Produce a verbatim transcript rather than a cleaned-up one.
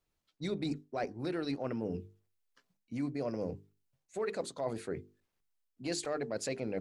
you would be like literally on the moon. You would be on the moon. forty cups of coffee free. Get started by taking the